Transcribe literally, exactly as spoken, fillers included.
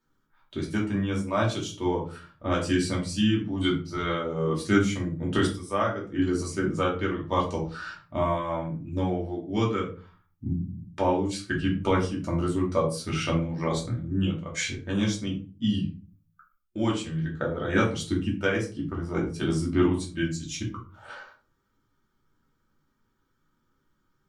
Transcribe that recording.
То есть это не значит, что ти эс эм си будет в следующем, ну, то есть за год или за, след, за первый квартал Нового года получит какие-то плохие там результаты, совершенно ужасные. Нет, вообще. Конечно, и очень велика вероятность, что китайские производители заберут себе эти чипы.